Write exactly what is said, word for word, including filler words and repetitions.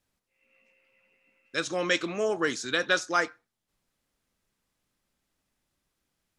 That's gonna make them more racist. That that's like